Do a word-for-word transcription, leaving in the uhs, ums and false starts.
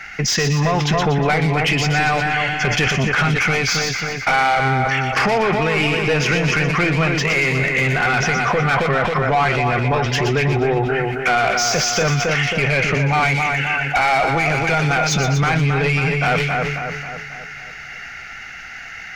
It's in multiple languages now for different countries. Um, probably there's room for improvement in, in and I think CoinMapper are providing a multilingual uh, system. You heard from Mike. Uh, we have done that sort of manually. Uh,